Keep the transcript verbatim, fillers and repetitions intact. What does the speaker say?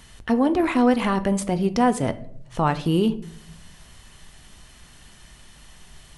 "I wonder how it happens that he does it," thought he.